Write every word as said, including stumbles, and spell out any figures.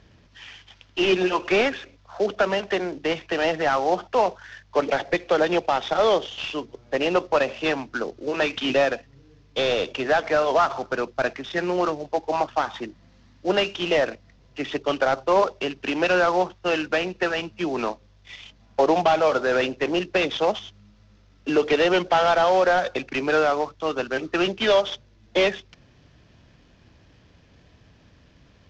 Y lo que es justamente de este mes de agosto, con respecto al año pasado, teniendo por ejemplo un alquiler eh, que ya ha quedado bajo, pero para que sean números un poco más fácil, un alquiler que se contrató el primero de agosto del veinte veintiuno por un valor de veinte mil pesos, lo que deben pagar ahora, el primero de agosto del veinte veintidós, es